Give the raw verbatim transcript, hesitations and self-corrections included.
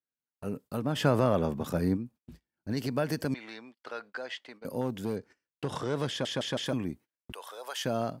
על, על מה שעבר עליו בחיים. אני קיבלתי את המילים, התרגשתי מאוד, ותוך רבע שעה, שעה, שעה, תוך רבע שעה,